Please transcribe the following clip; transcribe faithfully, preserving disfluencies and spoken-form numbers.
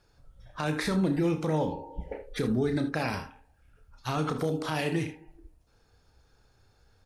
ហើយខ្ញុំមិនយល់ព្រមជាមួយនឹងការហើយកពងផែនេះ